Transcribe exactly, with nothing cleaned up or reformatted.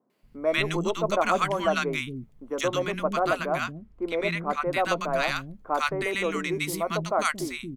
ਮੈਨੂੰ ਉਦੋਂ ਘਬਰਾਹਟ ਹੋਣ ਲੱਗ ਗਈ ਜਦੋਂ ਮੈਨੂੰ ਪਤਾ ਲੱਗਾ ਕਿ ਮੇਰੇ ਖਾਤੇ ਦਾ ਬਕਾਇਆ ਖਾਤੇ ਲਈ ਲੋੜੀਂਦੀ ਸੀਮਾ ਤੋਂ ਘੱਟ ਸੀ।